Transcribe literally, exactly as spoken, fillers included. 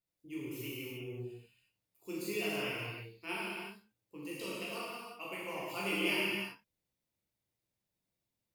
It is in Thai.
อยู่ ซี ยู คุณชื่ออะไรฮะผมจะจดแล้วก็เอาไปบอกเขาในเนี้ย